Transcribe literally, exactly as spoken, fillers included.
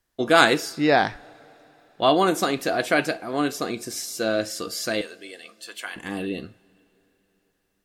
Well, guys. Yeah. Well, I wanted something to. I tried to. I wanted something to uh, sort of say at the beginning to try and add in.